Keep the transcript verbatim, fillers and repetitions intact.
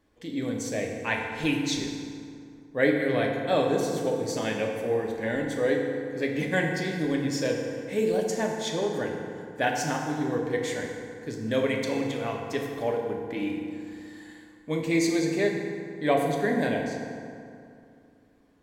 look at you and say, I hate you, right? You're like, oh, this is what we signed up for as parents, right? Because I guarantee you when you said, hey, let's have children, that's not what you were picturing, because nobody told you how difficult it would be. When Casey was a kid, he'd often scream at us.